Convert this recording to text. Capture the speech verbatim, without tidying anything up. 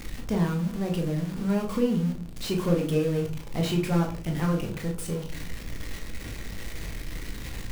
Down, regular, royal queen, she quoted gaily as she dropped an elegant curtsy.